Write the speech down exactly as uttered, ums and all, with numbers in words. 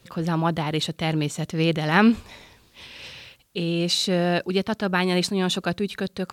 hozzá a madár és a természetvédelem. És uh, ugye Tatabányán is nagyon sokat ügyködtök